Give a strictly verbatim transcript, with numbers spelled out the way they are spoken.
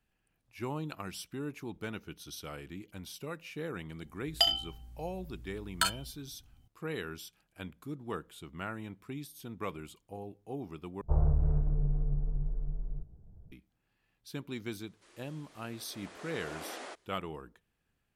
Join our Spiritual Benefit Society and start sharing in the graces of all the daily masses, prayers, and good works of Marian priests and brothers all over the world. Simply visit m i c prayers dot org.